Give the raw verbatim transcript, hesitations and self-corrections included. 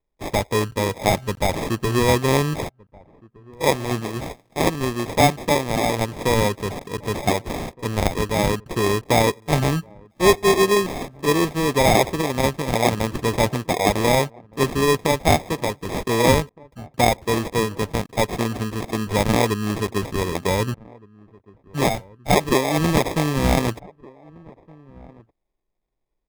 that they both have the best superhero games. Or movies. Or movies. That's so right. I'm sure it just, it just helps in that regard too. So, mm-hmm. it, it, it is, it is really good. I also didn't mention, I want to mention because I think the audio is really fantastic, like the score, that those are different cutscenes and just in general, the music is really good. Yeah, absolutely.